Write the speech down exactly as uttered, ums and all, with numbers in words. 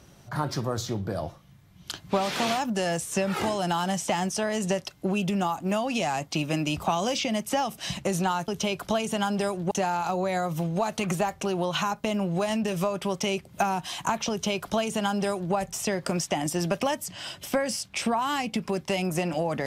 controversial bill? Well, Caleb, the simple and honest answer is that we do not know yet. Even the coalition itself is not to take place and under uh, aware of what exactly will happen, when the vote will take uh, actually take place, and under what circumstances. But let's first try to put things in order.